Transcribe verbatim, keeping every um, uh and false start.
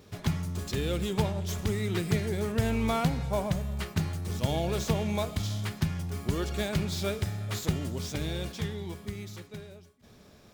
Tell you what's really here in my heart. There's only so much words can say, so I sent you a piece of this.